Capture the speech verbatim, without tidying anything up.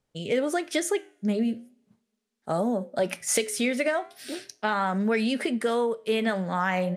It was like just like maybe oh like six years ago, um, where you could go in a line